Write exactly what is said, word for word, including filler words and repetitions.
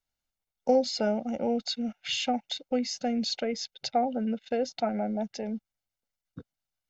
Also, I ought to have shot Oystein Stray Spetalen the first time I met him.